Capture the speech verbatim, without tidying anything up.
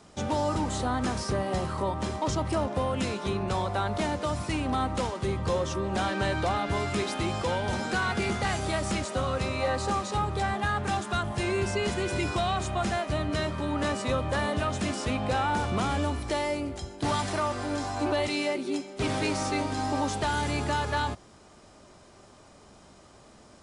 Μπορούσα να σε έχω όσο πιο πολύ γινόταν και το θύμα το δικό σου να είμαι το αποκλειστικό. Κάτι τέτοιες ιστορίες όσο και να προσπαθήσεις δυστυχώς ποτέ δεν έχουν αίσιο τέλος φυσικά. Μάλλον φταίει του ανθρώπου η περίεργη η φύση που γουστάρει κατά